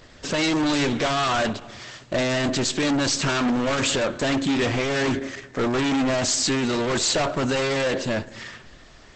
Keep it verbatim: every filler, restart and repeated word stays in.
Family of God, and to spend this time in worship. Thank you to Harry for leading us through the Lord's Supper there at uh,